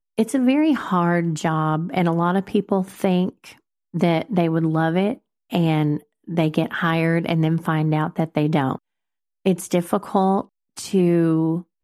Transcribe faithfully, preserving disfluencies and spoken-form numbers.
It's a very hard job, and a lot of people think that they would love it, and they get hired and then find out that they don't. It's difficult to